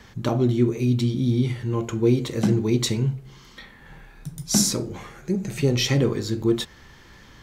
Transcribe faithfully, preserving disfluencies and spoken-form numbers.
W A D E, not wait as in waiting. So I think the Fear and Shadow is a good